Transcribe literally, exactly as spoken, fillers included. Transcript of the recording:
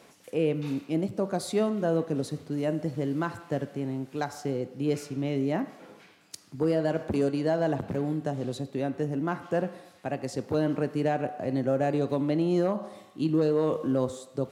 Eh, en esta ocasión, dado que los estudiantes del máster tienen clase diez y media, voy a dar prioridad a las preguntas de los estudiantes del máster para que se puedan retirar en el horario convenido y luego los docentes